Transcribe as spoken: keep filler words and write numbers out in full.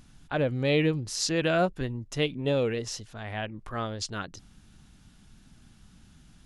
I'd have made him sit up and take notice if I hadn't promised not to